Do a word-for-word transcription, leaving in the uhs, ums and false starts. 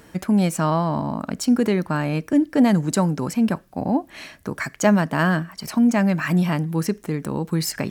통해서 친구들과의 끈끈한 우정도 생겼고 또 각자마다 아주 성장을 많이 한 모습들도 볼 수가